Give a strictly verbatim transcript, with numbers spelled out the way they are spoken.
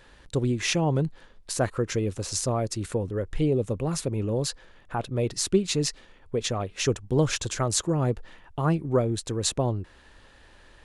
W. Sharman, Secretary of the Society for the Repeal of the Blasphemy Laws, had made speeches which I should blush to transcribe. I rose to respond.